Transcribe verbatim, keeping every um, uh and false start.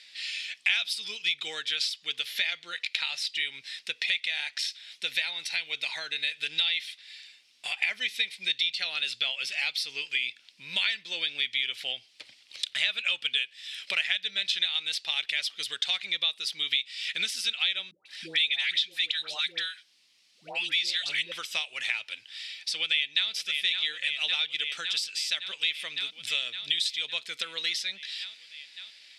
Absolutely gorgeous, with the fabric costume, the pickaxe, the Valentine with the heart in it, the knife. Uh, everything from the detail on his belt is absolutely mind-blowingly beautiful. I haven't opened it, but I had to mention it on this podcast because we're talking about this movie, and this is an item, being an action figure collector, all these years I never thought would happen. So when they announced the figure and allowed you to purchase it separately from the, the new Steelbook that they're releasing,